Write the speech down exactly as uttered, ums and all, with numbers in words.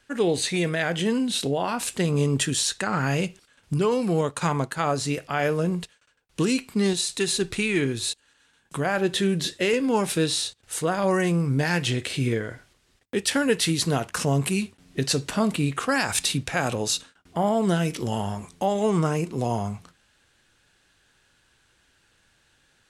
Turtles he imagines lofting into sky. No more kamikaze island. Bleakness disappears. Gratitude's amorphous, flowering magic here. Eternity's not clunky. It's a punky craft he paddles all night long, all night long.